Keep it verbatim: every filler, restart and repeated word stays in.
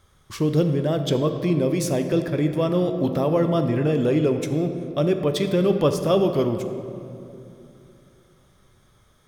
શોધન વિના ચમકતી નવી સાયકલ ખરીદવાનો ઉતાવળમાં નિર્ણય લઈ લઉં છું અને પછી તેનો પસ્તાવો કરું છું.